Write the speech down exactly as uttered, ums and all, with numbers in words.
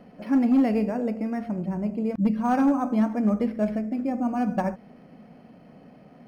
अच्छा नहीं लगेगा, लेकिन मैं समझाने के लिए दिखा रहा हूँ। आप यहाँ पर नोटिस कर सकते हैं कि अब हमारा बैक